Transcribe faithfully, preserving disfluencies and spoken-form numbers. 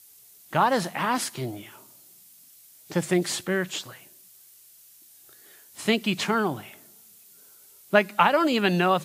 God is asking you to think spiritually. Think eternally. Like, I don't even know if